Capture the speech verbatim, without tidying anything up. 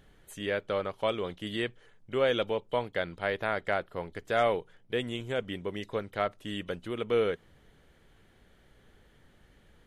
เสียต่อนครหลวงกียิปด้วยระบบป้องกันภัยทางอากาศของกระเจ้าได้ยิงเรือบินบ่มีคนขับที่บรรจุระเบิด